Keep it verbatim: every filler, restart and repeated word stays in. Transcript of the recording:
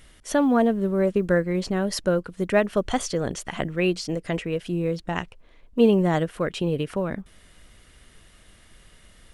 Some one of the worthy burghers now spoke of the dreadful pestilence that had raged in the country a few years back, meaning that of fourteen eighty-four.